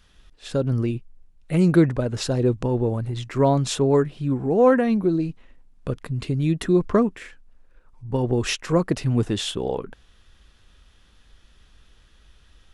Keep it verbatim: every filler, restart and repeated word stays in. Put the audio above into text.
Suddenly, angered by the sight of Bobo and his drawn sword, he roared angrily, but continued to approach. Bobo struck at him with his sword.